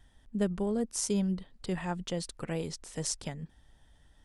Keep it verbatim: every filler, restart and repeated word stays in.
The bullet seemed to have just grazed the skin.